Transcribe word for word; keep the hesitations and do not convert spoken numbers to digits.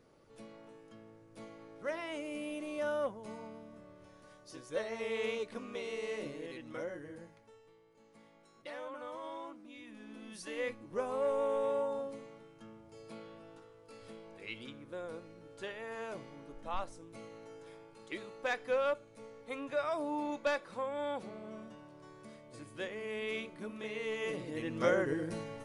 radio since they committed murder down on Music Row. They'd even tell the possum to pack up and go back home since they committed murder